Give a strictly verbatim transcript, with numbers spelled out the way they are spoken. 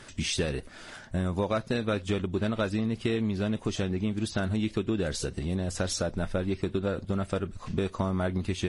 بیشتره. واقعا و جالب بودن قضیه اینه که میزان کشندگی این ویروس تنها یک تا دو درصده، یعنی از هر صد نفر یک تا دو, دو نفر به کام مرگ میکشه